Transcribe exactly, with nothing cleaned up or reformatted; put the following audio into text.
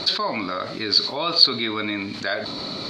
This formula is also given in that